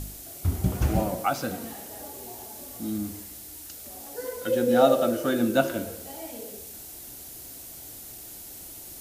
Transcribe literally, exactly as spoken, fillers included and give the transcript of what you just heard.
واو عسل. امم عجبني هذا قبل شوي المدخن.